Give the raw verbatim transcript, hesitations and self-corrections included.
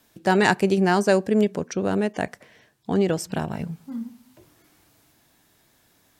Dáme, a keď ich naozaj úprimne počúvame, tak oni rozprávajú.